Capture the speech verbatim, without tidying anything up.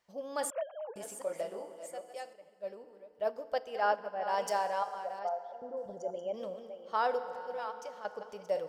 ಹುಮ್ಮಸ್ಸಿಸಿಕೊಳ್ಳಲು ಸತ್ಯಾಗ್ರಹಿಗಳು ರಘುಪತಿ ರಾಘವ ರಾಜ ರಾಮ ರಾಜ ಹಿಂದೂ ಭಜನೆಯನ್ನು ಹಾಡುತ್ತಾ ಆಚೆ ಹಾಕುತ್ತಿದ್ದರು.